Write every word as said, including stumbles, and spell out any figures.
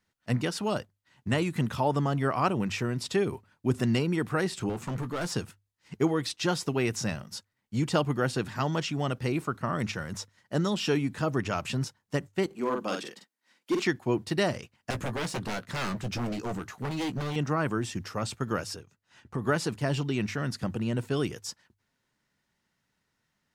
And guess what? Now you can call them on your auto insurance too with the Name Your Price tool from Progressive. It works just the way it sounds. You tell Progressive how much you want to pay for car insurance, and they'll show you coverage options that fit your budget. Get your quote today at Progressive dot com to join the over twenty-eight million drivers who trust Progressive. Progressive Casualty Insurance Company and Affiliates.